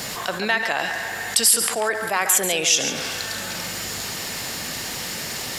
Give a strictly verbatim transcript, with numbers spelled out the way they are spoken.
of Mecca to support vaccination.